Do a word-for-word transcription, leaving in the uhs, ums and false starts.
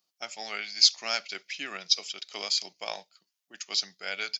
I've already described the appearance of that colossal bulk, which was embedded